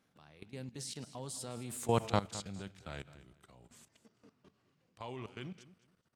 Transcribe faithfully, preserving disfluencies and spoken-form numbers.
Bei, die ein bisschen aussah wie vortags in der Kneipe gekauft. Paul Rindt